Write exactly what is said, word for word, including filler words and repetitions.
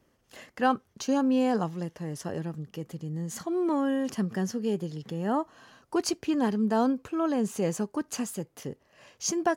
그럼 주현미의 러브레터에서 여러분께 드리는 선물 잠깐 소개해 드릴게요. 꽃이 핀 아름다운 플로렌스에서 꽃차 세트, 신박